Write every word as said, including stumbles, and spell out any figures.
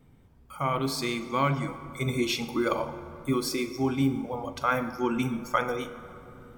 How to say volume in Haitian Creole? You'll say volume one more time. Volume. Finally,